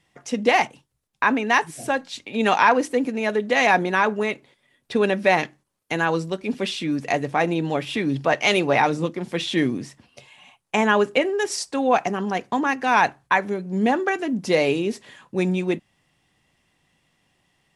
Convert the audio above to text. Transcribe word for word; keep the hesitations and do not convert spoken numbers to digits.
today. I mean, that's okay. such, you know, I was thinking the other day, I mean, I went to an event and I was looking for shoes as if I need more shoes. But anyway, I was looking for shoes and I was in the store and I'm like, oh my God, I remember the days when you would